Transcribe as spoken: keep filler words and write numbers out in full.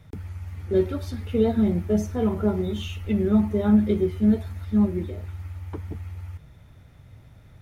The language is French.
La tour circulaire a une passerelle en corniche, une lanterne et des fenêtres triangulaires.